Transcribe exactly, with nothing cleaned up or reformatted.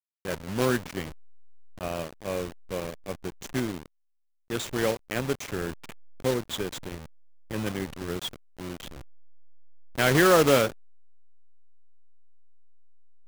that merging uh, of, uh, of the two, Israel and the church, coexisting in the New Jerusalem. Now here are the